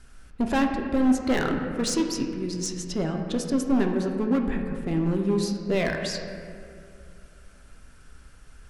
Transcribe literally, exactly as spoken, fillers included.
In fact, it bends down, for Seep Seep uses his tail just as the members of the woodpecker family use theirs.